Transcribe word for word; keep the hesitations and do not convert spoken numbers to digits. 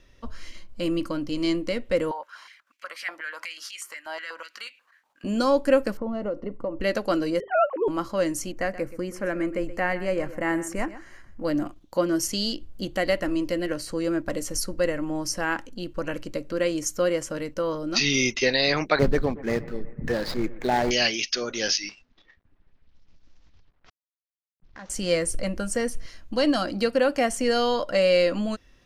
en mi continente, pero, por ejemplo, lo que dijiste, ¿no? El Eurotrip, no creo que fue un Eurotrip completo cuando yo estaba más jovencita, que fui solamente a Italia y a Francia. Bueno, conocí, Italia también tiene lo suyo, me parece súper hermosa y por la arquitectura y historia sobre todo, ¿no? Sí, tienes un paquete completo de así, playa, historia, sí. Así es. Entonces, bueno, yo creo que ha sido eh, muy